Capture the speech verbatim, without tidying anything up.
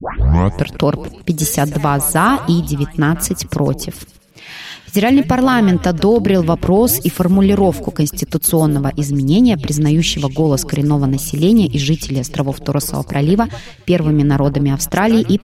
Торп пятьдесят два за и девятнадцать против. Федеральный парламент одобрил вопрос и формулировку конституционного изменения, признающего голос коренного населения и жителей островов Торресового пролива первыми народами Австралии и